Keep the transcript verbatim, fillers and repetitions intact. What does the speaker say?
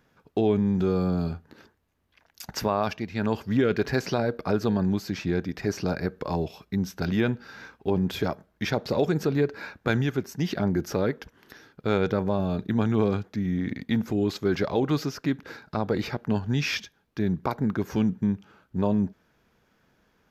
Und äh, zwar steht hier noch via der Tesla-App, also man muss sich hier die Tesla-App auch installieren. Und ja, ich habe es auch installiert. Bei mir wird es nicht angezeigt. Äh, da waren immer nur die Infos, welche Autos es gibt. Aber ich habe noch nicht den Button gefunden, Non